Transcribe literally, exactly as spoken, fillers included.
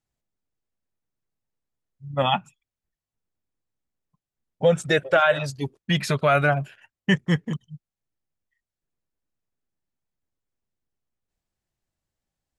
Nossa, quantos detalhes do pixel quadrado.